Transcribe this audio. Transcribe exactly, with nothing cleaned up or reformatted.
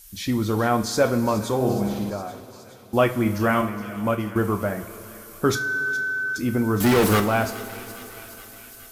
She was around seven months old when she died, likely drowning in a muddy riverbank. Her even revealed her last